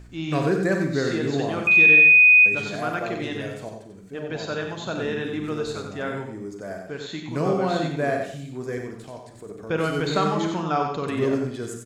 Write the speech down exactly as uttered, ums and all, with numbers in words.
Y no, si el Señor quiere, la semana que viene empezaremos a leer el libro de Santiago, versículo a versículo. Pero empezamos con la autoría.